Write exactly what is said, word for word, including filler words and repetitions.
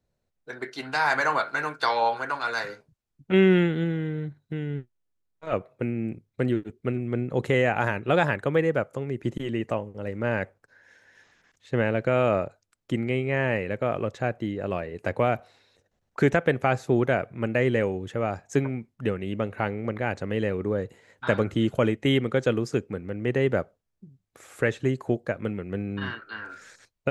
เดินไปกินได้ไม่ต้องแบบไม่ต้องจองไม่ต้องอะไรอืมอืมอืมแบบมันมันอยู่มันมันโอเคอะอาหารแล้วก็อาหารก็ไม่ได้แบบต้องมีพิธีรีตองอะไรมากใช่ไหมแล้วก็กินง่ายๆแล้วก็รสชาติดีอร่อยแต่ว่าคือถ้าเป็นฟาสต์ฟู้ดอะมันได้เร็วใช่ป่ะซึ่งเดี๋ยวนี้บางครั้งมันก็อาจจะไม่เร็วด้วยแต่บางทีอ่าควอลิตี้มันก็จะรู้สึกเหมือนมันไม่ได้แบบ freshly cook อะมันเหมือนมัน อืมอืม